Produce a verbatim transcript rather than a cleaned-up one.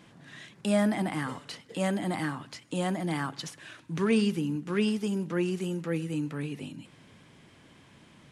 In and out, in and out, in and out. Just breathing, breathing, breathing, breathing, breathing.